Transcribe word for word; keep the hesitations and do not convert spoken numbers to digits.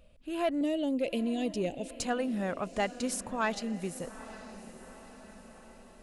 He had no longer any idea of telling her of that disquieting visit.